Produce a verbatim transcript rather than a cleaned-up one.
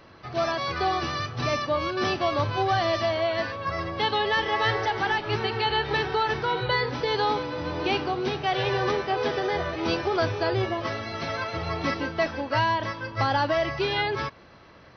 Corazón, que conmigo no puedes, te doy la revancha para que te quedes mejor convencido que con mi cariño nunca sé tener ninguna salida. Quisiste jugar para ver quién